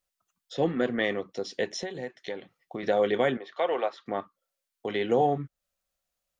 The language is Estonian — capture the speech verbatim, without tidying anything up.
Sommer meenutas, et sel hetkel, kui ta oli valmis karu laskma, oli loom